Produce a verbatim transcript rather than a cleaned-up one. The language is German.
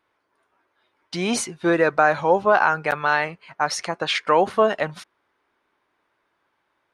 Dies würde bei Howe allgemein als Katastrophe empfunden.